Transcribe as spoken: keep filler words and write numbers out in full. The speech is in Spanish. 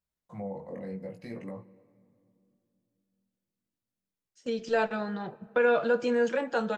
como reinvertirlo. Sí, claro, no. Pero ¿lo tienes rentando